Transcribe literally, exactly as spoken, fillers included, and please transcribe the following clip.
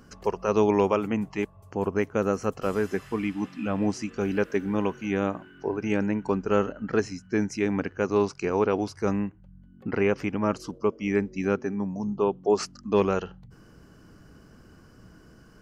exportado globalmente por décadas a través de Hollywood, la música y la tecnología podrían encontrar resistencia en mercados que ahora buscan reafirmar su propia identidad en un mundo post-dólar.